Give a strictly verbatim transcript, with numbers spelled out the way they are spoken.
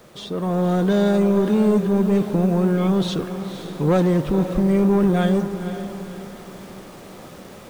ولا يريد بكم العسر ولتكملوا العدة